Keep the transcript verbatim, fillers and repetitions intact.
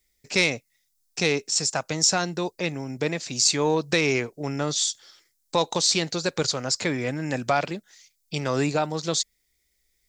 que, que se está pensando en un beneficio de unos pocos cientos de personas que viven en el barrio y no digamos los